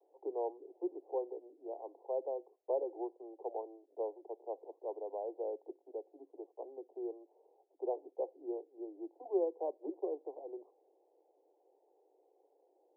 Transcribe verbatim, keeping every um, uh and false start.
genommen, ich würde mich freuen, wenn ihr am Freitag bei der großen Common Börsen Podcast Ausgabe dabei seid. Gibt es wieder viele, viele spannende Themen. Ich bedanke mich, dass ihr mir hier zugehört habt. Wünsche euch noch einen